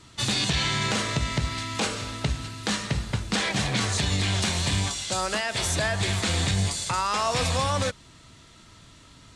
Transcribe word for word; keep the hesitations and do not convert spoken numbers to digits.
Don't ever said before, I was wondering.